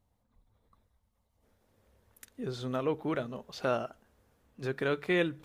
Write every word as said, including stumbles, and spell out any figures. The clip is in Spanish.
Y eso es una locura, ¿no? O sea, yo creo que el